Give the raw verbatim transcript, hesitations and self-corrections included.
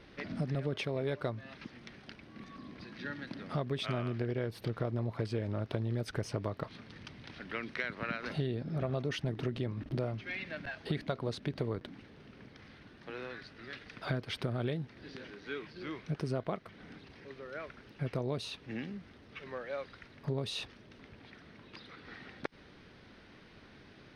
одного человека. Обычно они доверяются только одному хозяину. Это немецкая собака. И равнодушны к другим. Да. Их так воспитывают. А это что, олень? Это зоопарк? Это лось. Лось.